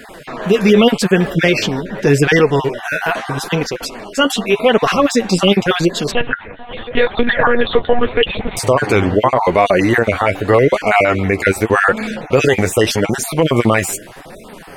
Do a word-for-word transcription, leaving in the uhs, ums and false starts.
the, the amount of information that is available at people's fingertips is absolutely incredible. How is it designed? How is it so separate? Yeah, so our initial conversation started wow, about a year and a half ago um, because they were building the station, and this is one of the nice